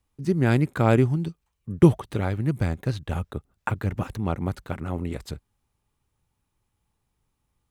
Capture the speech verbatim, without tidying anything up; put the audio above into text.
زِ میانہِ كارِ ہُند ڈوکھ تراوِ نہٕ بینكس ڈاكہِ اگر بہٕ اتھ مرمت کرناوُن یژھہٕ ۔